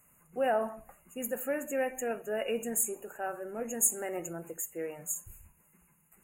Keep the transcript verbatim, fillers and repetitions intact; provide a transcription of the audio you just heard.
Well, he's the first director of the agency to have emergency management experience.